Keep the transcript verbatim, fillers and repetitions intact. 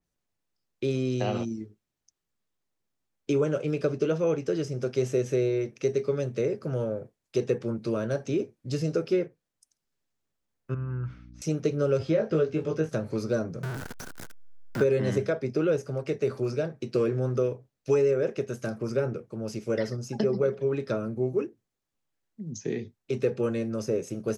Claro. Y, y bueno, y mi capítulo favorito yo siento que es ese que te comenté, como que te puntúan a ti. Yo siento que mm, sin tecnología todo el tiempo te están juzgando, pero en ese Mm. capítulo es como que te juzgan y todo el mundo puede ver que te están juzgando, como si fueras un sitio web publicado en Google Sí. y te ponen, no sé, cinco